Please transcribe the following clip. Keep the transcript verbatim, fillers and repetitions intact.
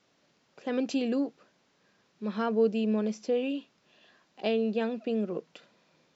Clementi Loop Mahabodhi Monastery and Yung Ping Road